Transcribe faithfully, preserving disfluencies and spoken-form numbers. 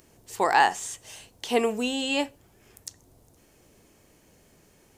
for us? Can we